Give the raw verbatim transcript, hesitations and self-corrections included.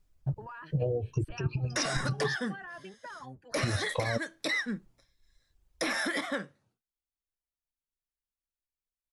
Uai, É, tem você que ter que arrumou um novo namorado então, porque...